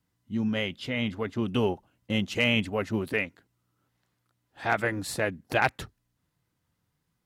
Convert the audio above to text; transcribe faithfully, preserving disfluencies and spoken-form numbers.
You may change what you do and change what you think. Having said that,